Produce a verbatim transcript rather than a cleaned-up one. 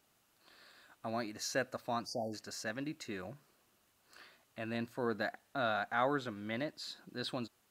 I want you to set the font size to seventy-two. And then for the uh, hours and minutes, this one's